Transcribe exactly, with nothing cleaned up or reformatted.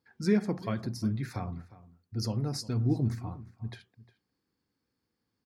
Sehr verbreitet sind die Farne, besonders der Wurmfarn mit